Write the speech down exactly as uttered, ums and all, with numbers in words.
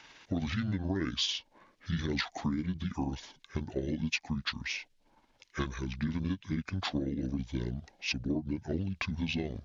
For the human race, he has created the earth and all its creatures, and has given it a control over them subordinate only to his own.